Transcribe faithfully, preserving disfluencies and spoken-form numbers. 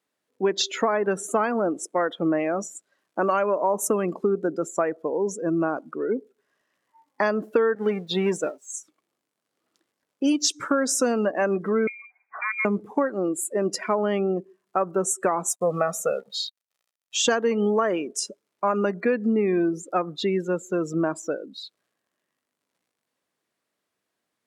which try to silence Bartimaeus, and I will also include the disciples in that group. And thirdly, Jesus. Each person and group has importance in telling of this gospel message, shedding light on the good news of Jesus' message.